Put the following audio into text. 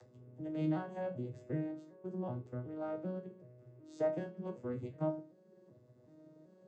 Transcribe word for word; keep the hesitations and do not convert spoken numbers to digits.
and they may not have the experience with long-term reliability. Second, look for a heat pump.